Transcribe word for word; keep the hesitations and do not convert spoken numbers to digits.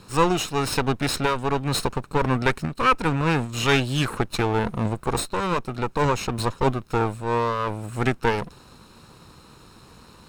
залишилися б після виробництва попкорну для кінотеатрів, ми вже їх хотіли використовувати для того, щоб заходити в, в рітейл.